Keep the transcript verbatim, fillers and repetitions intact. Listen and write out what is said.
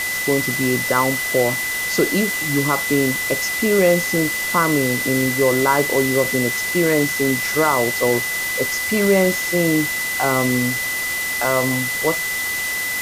going to be a downpour. So if you have been experiencing famine in your life, or you have been experiencing drought, or experiencing um um what